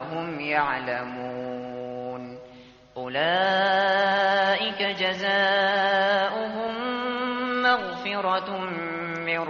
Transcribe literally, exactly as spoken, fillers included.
هم يعلمون أولئك جزاؤهم مغفرة من